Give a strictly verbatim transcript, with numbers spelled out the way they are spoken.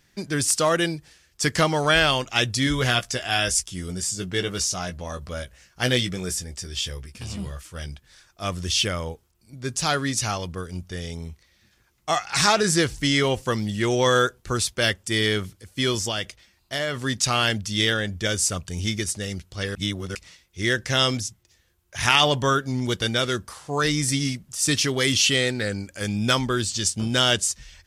They're starting to come around. I do have to ask you, and this is a bit of a sidebar, but I know you've been listening to the show because mm-hmm. you are a friend of the show. The Tyrese Halliburton thing, are, how does it feel from your perspective? It feels like every time De'Aaron does something, he gets named player. Here comes Halliburton with another crazy situation and, and numbers just nuts.